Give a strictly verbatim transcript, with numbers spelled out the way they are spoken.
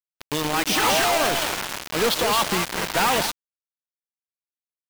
Like, sure. Just off the Dallas